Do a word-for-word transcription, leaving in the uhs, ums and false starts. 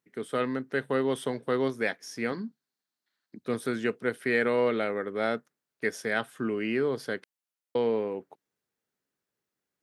que usualmente juego son juegos de acción. Entonces yo prefiero, la verdad, que sea fluido, o sea, que todo